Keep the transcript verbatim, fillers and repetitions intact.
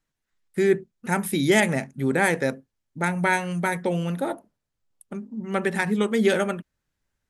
คือทำสี่แยกเนี่ยอยู่ได้แต่บางบางบางตรงมันก็มันมันเป็นทางที่รถไม่เยอะแล้วมัน